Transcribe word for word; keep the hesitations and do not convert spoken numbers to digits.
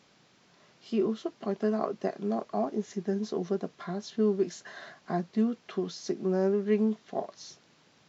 he also pointed out that not all incidents over the past few weeks are due to signalling faults